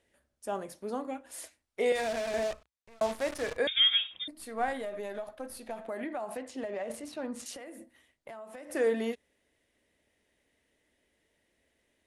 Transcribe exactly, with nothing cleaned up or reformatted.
C'est un exposant, quoi. Et, euh, et en fait, eux, tu vois, il y avait leur pote super poilu, bah en fait, il l'avait assis sur une chaise. Et en fait, euh, les